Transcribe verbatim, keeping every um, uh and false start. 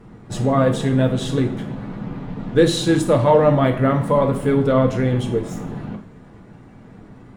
Wives who never sleep. This is the horror my grandfather filled our dreams with.